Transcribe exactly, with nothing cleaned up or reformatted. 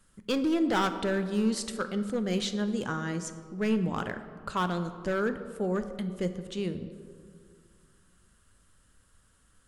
Indian doctor used for inflammation of the eyes, rainwater, caught on the third, fourth, and fifth of June.